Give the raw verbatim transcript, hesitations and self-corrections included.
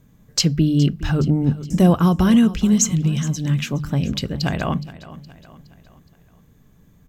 to be potent, though albino penis envy has an actual claim to the title.